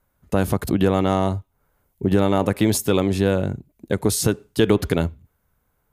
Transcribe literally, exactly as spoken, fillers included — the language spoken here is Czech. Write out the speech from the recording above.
ta je fakt udělaná, udělaná takým stylem, že jako se tě dotkne.